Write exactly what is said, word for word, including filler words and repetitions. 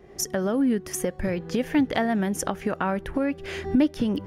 allow you to separate different elements of your artwork, making